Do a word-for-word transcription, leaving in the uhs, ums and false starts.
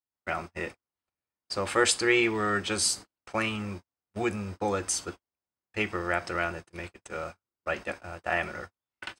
round hit. So first three were just plain wooden bullets with paper wrapped around it to make it to a right di uh, diameter.